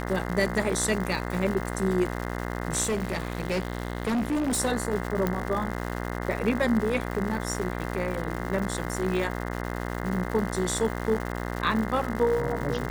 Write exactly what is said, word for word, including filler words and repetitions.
ده ده هيشجع اهالي كتير، بيشجع حاجات. كان في مسلسل في رمضان تقريبا بيحكي نفس الحكايه، لام شمسيه كنت شفته، عن برضه مش